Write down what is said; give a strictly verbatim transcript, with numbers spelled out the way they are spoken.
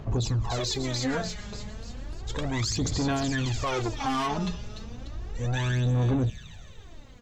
Put some pricing in here. It's going to be sixty-nine ninety-five a pound. And then we're going to